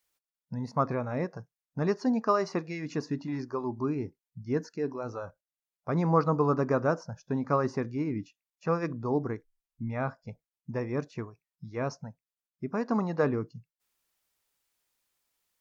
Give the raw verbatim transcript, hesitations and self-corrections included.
Но, несмотря на это, на лице Николая Сергеевича светились голубые, детские глаза. По ним можно было догадаться, что Николай Сергеевич – человек добрый, мягкий, доверчивый, ясный и поэтому недалекий.